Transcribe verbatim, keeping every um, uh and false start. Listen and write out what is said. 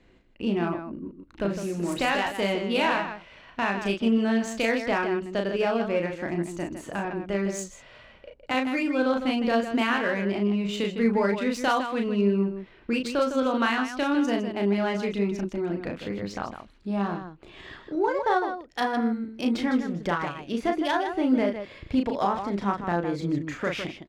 you know, those, those more steps, steps in, yeah, yeah. Um, taking the stairs down instead of the elevator, for instance. Um, there's every little thing does matter, and, and you should reward yourself when you reach those little milestones and, and realize you're doing something really good for yourself. Yeah. What about um, in terms of diet? You said the other thing that people often talk about is nutrition.